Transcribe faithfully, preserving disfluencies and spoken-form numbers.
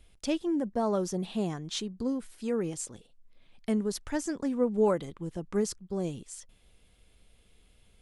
Taking the bellows in hand, she blew furiously, and was presently rewarded with a brisk blaze.